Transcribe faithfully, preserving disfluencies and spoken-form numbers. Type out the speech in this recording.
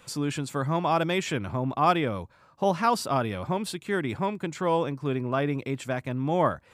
Solutions for home automation, home audio, whole house audio, home security, home control, including lighting, H V A C, and more.